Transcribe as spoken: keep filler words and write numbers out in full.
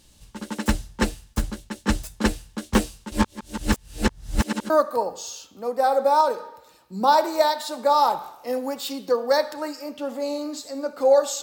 Miracles, no doubt about it. Mighty acts of God in which he directly intervenes in the course